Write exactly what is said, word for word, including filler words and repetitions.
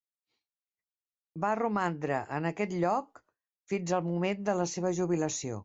Va romandre en aquest lloc fins al moment de la seva jubilació.